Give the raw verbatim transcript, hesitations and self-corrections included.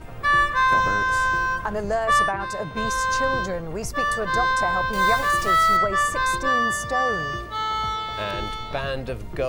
An alert about obese children. We speak to a doctor helping youngsters who weigh sixteen stone. And Band of Gold.